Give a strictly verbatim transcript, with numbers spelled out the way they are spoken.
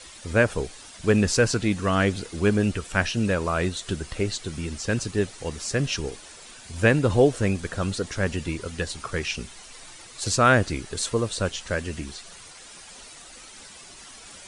Therefore, when necessity drives women to fashion their lives to the taste of the insensitive or the sensual, then the whole thing becomes a tragedy of desecration. Society is full of such tragedies.